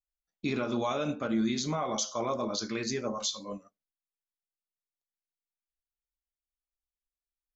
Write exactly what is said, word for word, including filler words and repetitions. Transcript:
I graduada en periodisme a l'Escola de l'Església de Barcelona.